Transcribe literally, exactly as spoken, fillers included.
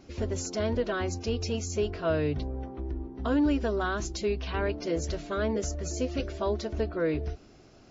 for the standardized D T C code. Only the last two characters define the specific fault of the group.